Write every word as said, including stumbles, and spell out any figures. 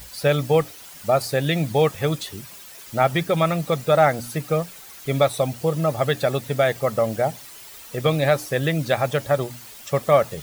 Sailboat बा sailing boat हेउछि नाविकମାନଙ୍କ द्वारा आंशिक किंबा संपूर्ण भावे चलुथिबा एक डंगा एवं यह सेलिंग जहाज ठारू छोट अटे।